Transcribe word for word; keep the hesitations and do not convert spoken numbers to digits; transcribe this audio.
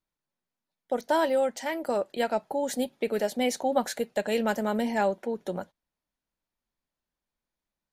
Portaal Your Tango jagab kuus nippi, kuidas mees kuumaks kütta ka ilma tema meheaud puutumata.